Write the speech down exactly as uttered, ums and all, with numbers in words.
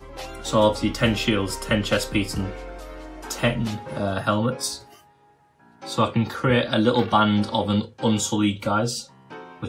So obviously ten shields, ten chest piece and ten uh, helmets. So I can create a little band of an Unsullied guys,